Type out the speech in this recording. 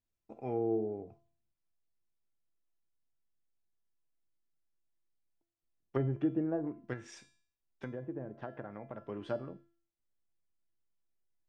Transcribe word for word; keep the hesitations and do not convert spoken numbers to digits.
O, pues es que tiene las, pues tendrías que tener chakra, ¿no? Para poder usarlo.